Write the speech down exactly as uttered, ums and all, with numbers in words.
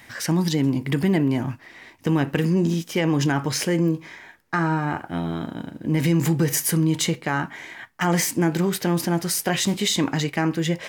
Samozřejmě, kdo by neměl. Je to moje první dítě, možná poslední a nevím vůbec, co mě čeká, ale na druhou stranu se na to strašně těším a říkám to, že